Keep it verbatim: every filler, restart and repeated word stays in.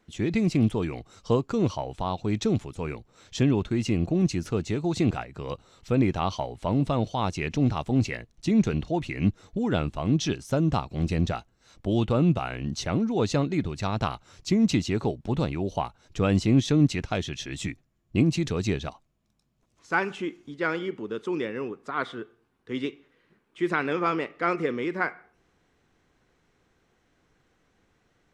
决定性作用和更好发挥政府作用，深入推进供给侧结构性改革，奋力打好防范化解重大风险、精准脱贫、污染防治三大攻坚战，补短板、强弱项力度加大，经济结构不断优化，转型升级态势持续。宁基哲介绍，三区一降一补的重点任务扎实推进。去产能方面，钢铁、煤炭